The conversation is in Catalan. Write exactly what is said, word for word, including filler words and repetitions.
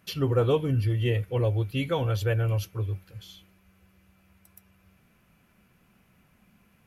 És l'obrador d'un joier o la botiga on es venen els productes.